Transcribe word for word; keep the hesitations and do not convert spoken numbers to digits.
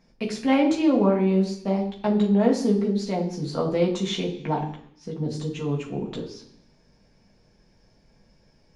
"Explain to your warriors that under no circumstances are they to shed blood," said Mister George Waters.